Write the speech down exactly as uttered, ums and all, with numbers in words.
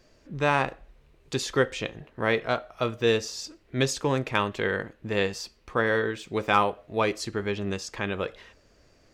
that description, right, uh, of this mystical encounter, this prayers without white supervision, this kind of like